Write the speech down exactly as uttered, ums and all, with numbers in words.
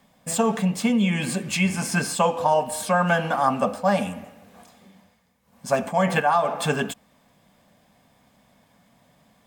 So continues Jesus' so-called Sermon on the Plain. As I pointed out to the